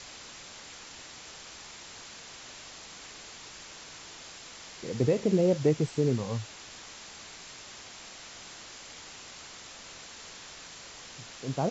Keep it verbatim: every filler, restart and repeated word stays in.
بداية اللي هي بداية السينما، اه. انت